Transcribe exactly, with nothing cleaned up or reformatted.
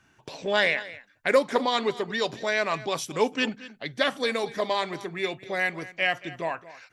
plan. I don't come on with a real plan on Busted Open. I definitely don't come on with a real plan with After Dark.